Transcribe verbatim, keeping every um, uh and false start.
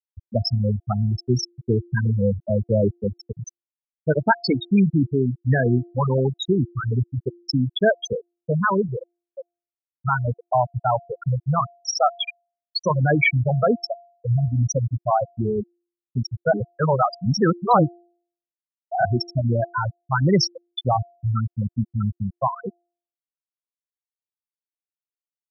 getting those prime ministers before having a, a grave, for instance. But the fact is, few people know one or two prime ministers but see Churchill. So how is it that man of Arthur Balfour can ignite such strong emotions on both sides? The one hundred seventy-five years since the first, and all that's been zero nine. Uh, his tenure as prime minister, which lasted from nineteen eighty to nineteen oh five.